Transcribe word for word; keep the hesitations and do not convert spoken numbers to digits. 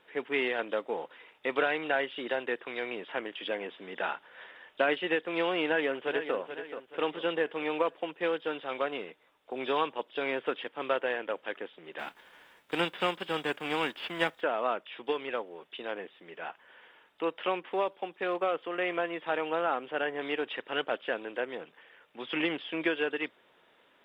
회부해야 한다고 에브라임 라이시 이란 대통령이 삼일 주장했습니다. 라이시 대통령은 이날 연설에서 트럼프 전 대통령과 폼페오 전 장관이 공정한 법정에서 재판받아야 한다고 밝혔습니다. 그는 트럼프 전 대통령을 침략자와 주범이라고 비난했습니다. 또 트럼프와 폼페오가 솔레이마니 사령관을 암살한 혐의로 재판을 받지 않는다면 무슬림 순교자들이